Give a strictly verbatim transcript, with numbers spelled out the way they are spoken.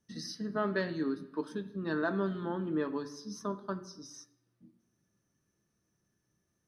Monsieur Sylvain Berrios, pour soutenir l'amendement numéro six cent trente-six.